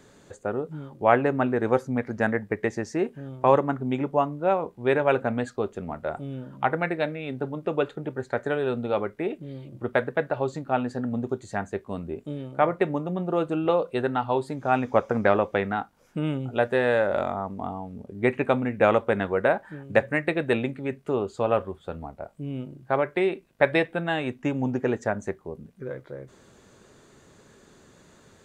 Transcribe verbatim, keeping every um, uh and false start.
చేస్తారు. వాళ్ళే మళ్ళీ రివర్స్ మీటర్ జనరేట్ పెట్టేసేసి పవర్ మనకి మిగిలిపోగా వేరే వాళ్ళకి అమ్మేసుకోవచ్చు అనమాట. ఆటోమేటిక్గా అన్ని ఇంత ముందుతో పోల్చుకుంటే ఇప్పుడు స్ట్రక్చరల్ ఉంది కాబట్టి ఇప్పుడు పెద్ద పెద్ద హౌసింగ్ కాలనీస్ అన్ని ముందుకు వచ్చే ఛాన్స్ ఎక్కువ ఉంది. కాబట్టి ముందు ముందు రోజుల్లో ఏదైనా హౌసింగ్ కాలనీ కొత్తగా డెవలప్ అయినా లేకపోతే గేటెడ్ కమ్యూనిటీ డెవలప్ అయినా కూడా డెఫినెట్గా the link with solar roofs అనమాట. కాబట్టి పెద్ద ఎత్తున ఎత్తి ముందుకెళ్ళే ఛాన్స్ ఎక్కువ ఉంది.